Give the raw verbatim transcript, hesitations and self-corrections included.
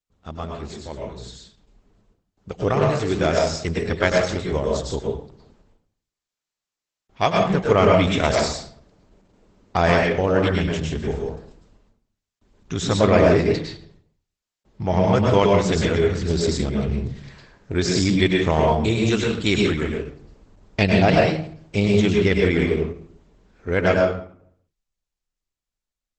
among his followers. The Quran is with us in the capacity of God's book. How did the Quran reach us? I have already mentioned before. To summarize it, Muhammad, God's messenger, peace be upon him, received it from Angel Gabriel, and like Angel Gabriel, read up